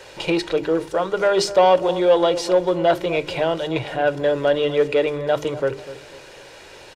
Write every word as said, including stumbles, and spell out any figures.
Case clicker from the very start when you're like silver nothing account and you have no money and you're getting nothing for it.